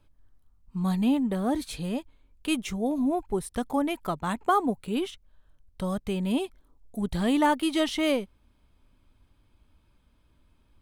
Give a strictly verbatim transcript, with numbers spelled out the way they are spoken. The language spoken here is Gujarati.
મને ડર છે કે જો હું પુસ્તકોને કબાટમાં મૂકીશ તો તેને ઉધઈ લાગી જશે.